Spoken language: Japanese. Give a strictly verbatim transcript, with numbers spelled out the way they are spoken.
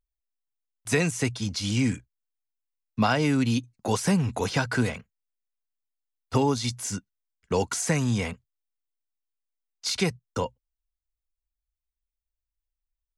全席自由。前売りごせんごひゃくえん。当日ろくせんえん。チケット